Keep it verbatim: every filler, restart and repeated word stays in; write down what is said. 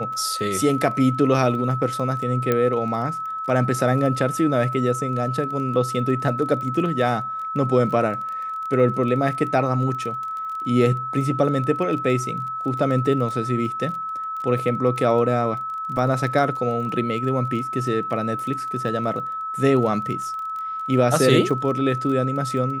sí. cien capítulos, algunas personas tienen que ver o más para empezar a engancharse, y una vez que ya se enganchan con los ciento y tantos capítulos ya no pueden parar. Pero el problema es que tarda mucho y es principalmente por el pacing. Justamente, no sé si viste, por ejemplo, que ahora van a sacar como un remake de One Piece que se, para Netflix, que se va a llamar The One Piece y va a ¿Ah, ser sí? hecho por el estudio de animación